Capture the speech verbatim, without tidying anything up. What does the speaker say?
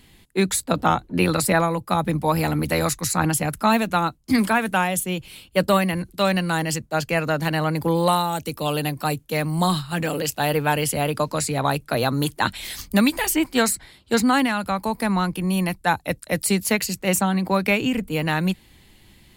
yksi tota, dildo siellä on ollut kaapin pohjalla, mitä joskus aina sieltä kaivetaan, kaivetaan esiin. Ja toinen, toinen nainen sitten taas kertoo, että hänellä on niin kuin laatikollinen kaikkea mahdollista, eri värisiä, eri kokoisia vaikka ja mitä. No mitä sitten, jos, jos nainen alkaa kokemaankin niin, että et, et siitä seksistä ei saa niin kuin oikein irti enää mitään?